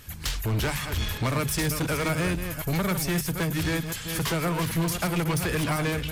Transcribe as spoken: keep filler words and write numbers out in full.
ونجح مرة بسياسة الإغراءات ومرة بسياسة التهديدات في التغلغل في وسط أغلب وسائل الإعلام